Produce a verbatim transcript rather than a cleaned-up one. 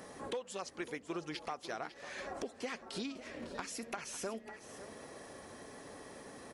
todas as prefeituras do estado do Ceará, porque aqui a citação